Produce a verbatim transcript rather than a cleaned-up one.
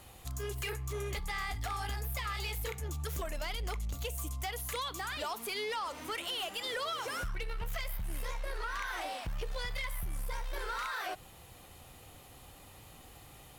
fjorten, dette er et år, en særlig fjorten. Nå får det være nok, ikke sitt der og så. Nei. La oss til lage vår egen lov. Ja. Bli med på festen. syttende mai. Hipp på den dressen. syttende mai.